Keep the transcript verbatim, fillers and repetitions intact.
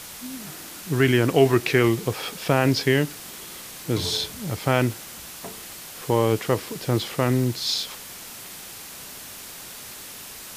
really an overkill of fans here. There's a fan for transference